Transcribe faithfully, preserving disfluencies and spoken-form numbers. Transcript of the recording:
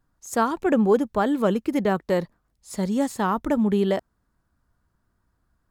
சாப்பிடும்போது பல் வலிக்குது டாக்டர். சரியா சாப்பிட முடியல.